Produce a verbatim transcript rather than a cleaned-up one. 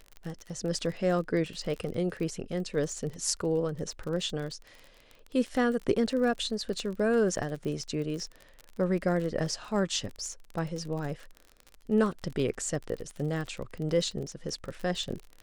But as Mister Hale grew to take an increasing interest in his school and his parishioners, he found that the interruptions which arose out of these duties were regarded as hardships by his wife, not to be accepted as the natural conditions of his profession.